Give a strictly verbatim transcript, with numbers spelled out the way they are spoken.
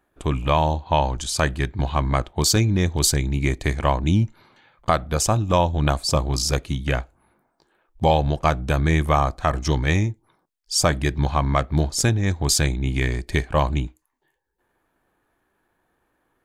الله حاج سید محمد حسین حسینی تهرانی قدس الله نفسه الزکیه با مقدمه و ترجمه سید محمد محسن حسینی تهرانی.